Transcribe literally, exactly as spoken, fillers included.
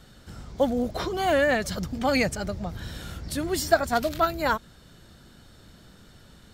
어, 뭐 크네. 자동방이야, 자동방. 주무시다가 자동방이야.